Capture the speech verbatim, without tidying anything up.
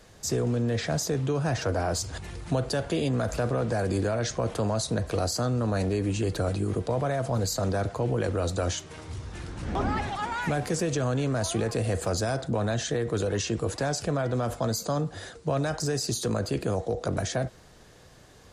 سومین نشست دوحه شده است. متقی این مطلب را در دیدارش با توماس نیکلاسن نماینده ویژه اتحادیه اروپا برای افغانستان در کابل ابراز داشت. مرکز جهانی مسئولیت حفاظت با نشر گزارشی گفته است که مردم افغانستان با نقض سیستماتیک حقوق بشر